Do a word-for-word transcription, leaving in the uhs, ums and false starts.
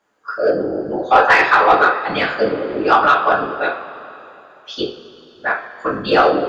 คือหนูหนูเข้าใจค่ะว่าแบบอันเนี้ยคือหนูยอมรับว่าหนูแบบผิดแบบคนเดียว